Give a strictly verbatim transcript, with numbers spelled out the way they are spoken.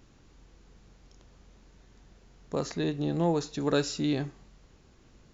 последние новости в россии